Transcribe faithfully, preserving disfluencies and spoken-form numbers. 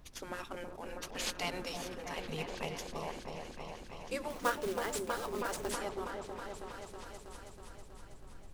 zu machen und ständig dein Leben einzubauen. Übung macht den Meister und was passiert noch?